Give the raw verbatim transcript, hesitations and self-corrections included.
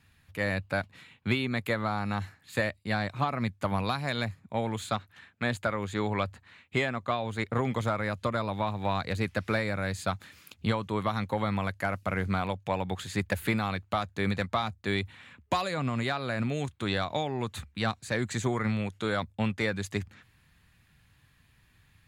että viime keväänä se jäi harmittavan lähelle Oulussa mestaruusjuhlat. Hieno kausi, runkosarja todella vahvaa ja sitten playereissa joutui vähän kovemmalle kärppäryhmään ja loppujen lopuksi sitten finaalit päättyi, miten päättyi. Paljon on jälleen muuttujia ollut ja se yksi suurin muuttuja on tietysti